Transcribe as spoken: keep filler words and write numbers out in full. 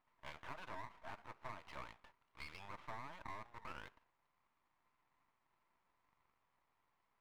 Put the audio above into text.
and cut it off at the thigh joint, leaving the thigh on the bird.